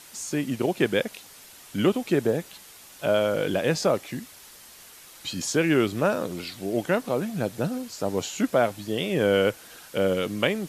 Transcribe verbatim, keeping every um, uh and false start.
c'est Hydro-Québec, l'Auto-Québec, euh, la S A Q. Puis sérieusement, je vois aucun problème là-dedans. Ça va super bien. Euh, euh, même